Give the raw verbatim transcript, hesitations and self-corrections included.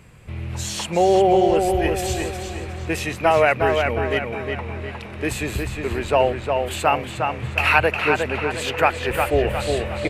Small as this, this is no Aboriginal little. This is the result of some cataclysmic destructive force.